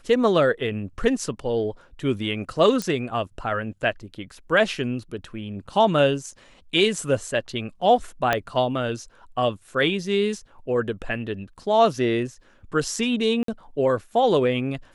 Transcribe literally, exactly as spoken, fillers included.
similar in principle to the enclosing of parenthetic expressions between commas, is the setting off by commas of phrases or dependent clauses preceding or following